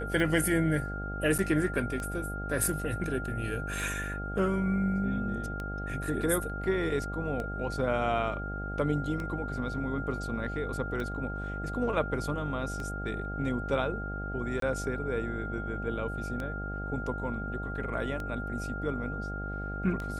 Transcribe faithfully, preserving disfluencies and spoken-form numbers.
Pero pues sí, parece que en ese contexto está súper entretenido. Um, sí. Creo que es como, o sea, también Jim como que se me hace muy buen personaje, o sea, pero es como, es como la persona más este, neutral pudiera ser de ahí, de, de, de la oficina, junto con, yo creo que Ryan, al principio al menos, porque pues,